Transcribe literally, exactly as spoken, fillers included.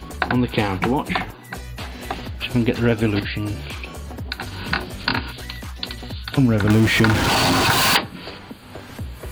on the counter watch, so we can get the revolutions. One revolution.